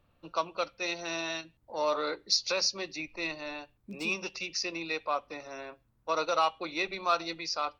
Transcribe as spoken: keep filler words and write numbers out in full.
कम करते हैं और स्ट्रेस में जीते हैं, नींद ठीक से नहीं ले पाते हैं, और अगर आपको ये बीमारियां भी साथ